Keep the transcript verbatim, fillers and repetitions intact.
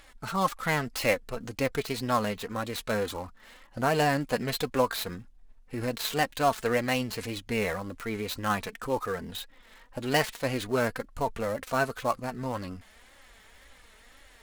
A half-crown tip put the deputy's knowledge at my disposal, and I learned that Mister Bloxham, who had slept off the remains of his beer on the previous night at Corcoran's, had left for his work at Poplar at five o'clock that morning.